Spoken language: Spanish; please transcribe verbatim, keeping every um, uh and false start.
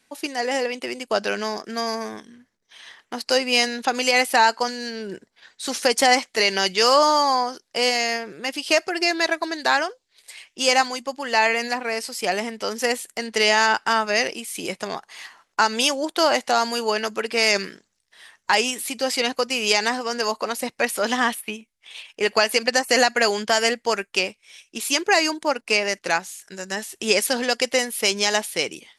o finales del veinte veinticuatro. No, no, no estoy bien familiarizada con su fecha de estreno. Yo eh, me fijé porque me recomendaron y era muy popular en las redes sociales, entonces entré a, a ver y sí, estaba, a mi gusto estaba muy bueno porque mm, hay situaciones cotidianas donde vos conoces personas así, el cual siempre te haces la pregunta del por qué y siempre hay un porqué detrás, ¿entendés? Y eso es lo que te enseña la serie.